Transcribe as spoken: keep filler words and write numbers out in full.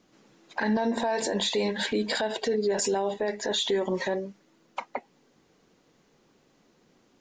Andernfalls entstehen Fliehkräfte, die das Laufwerk zerstören können.